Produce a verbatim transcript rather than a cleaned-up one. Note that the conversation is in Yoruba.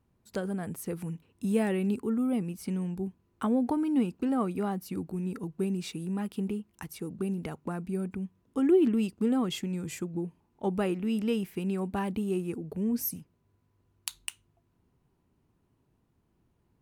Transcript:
two thousand seven, ìyá rẹ̀ ní Olúrẹ̀mí Tinubu. Àwọn gómìnà ìpínlẹ̀ Ọ̀yọ́ àti Ògùn ní Ọ̀gbẹ́ni Ṣèyí Mákindé àti Ọ̀gbẹ́ni Dàpọ̀ Abíọ́dún. Olú ìlú ìpínlẹ̀ Ọ̀ṣun ní Òṣogbo. Ọba ìlú Ilé-Ifẹ̀ ní Ọba Adéyẹyè Ògúnwùsì.